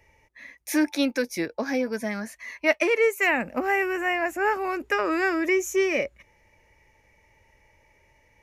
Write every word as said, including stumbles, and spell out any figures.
通勤途中、おはようございます。いや、エルさん、おはようございます。わ、ほんと、うわ、嬉しい。